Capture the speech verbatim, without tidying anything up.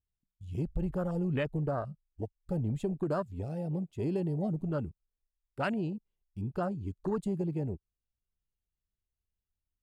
ఏ పరికరాలు లేకుండా ఒక్క నిమిషం కూడా వ్యాయామం చేయలేనేమో అనుకున్నాను, కానీ ఇంకా ఎక్కువ చేయగలిగాను.